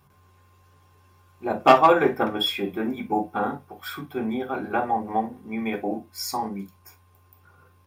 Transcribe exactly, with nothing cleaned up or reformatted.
La parole est à Monsieur Denis Baupin, pour soutenir l'amendement numéro cent huit.